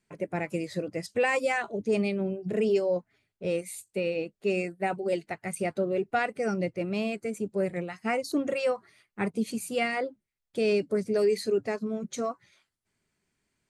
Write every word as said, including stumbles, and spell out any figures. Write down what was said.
para que disfrutes playa, o tienen un río este, que da vuelta casi a todo el parque, donde te metes y puedes relajar. Es un río artificial que pues lo disfrutas mucho.